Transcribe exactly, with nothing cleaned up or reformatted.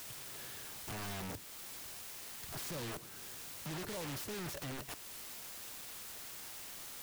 Um, so you look at all these things, and